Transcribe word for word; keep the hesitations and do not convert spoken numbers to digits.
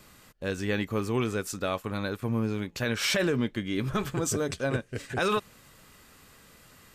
äh, sich an die Konsole setzen darf und dann einfach mal so eine kleine Schelle mitgegeben. so eine kleine, also